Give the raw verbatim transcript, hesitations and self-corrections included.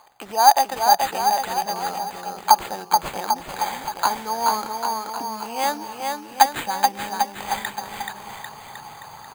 Я это сообщение контролирую абсолютно всем. Оно не отчаянно.